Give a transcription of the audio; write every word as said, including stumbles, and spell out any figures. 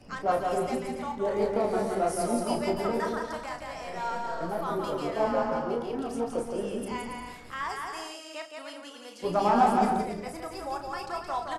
ecosystems. We went from the hunter-gatherer era, the farming era, then we came to city states, and as they kept doing the imagery, they realized that okay, what might be a problem